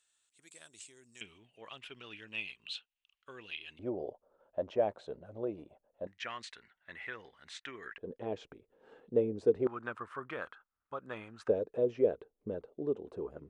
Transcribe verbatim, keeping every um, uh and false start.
He began to hear new or unfamiliar names. Early and Ewell, and Jackson and Lee, and Johnston and Hill and Stewart and Ashby. Names that he would never forget, but names that as yet meant little to him.